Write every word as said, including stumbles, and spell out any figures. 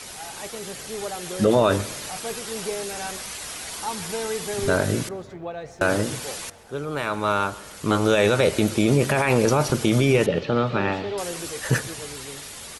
Đúng rồi. Đấy. Đấy. Cứ lúc nào mà mà người có vẻ tím tím thì các anh lại rót cho tí bia để cho nó hòa.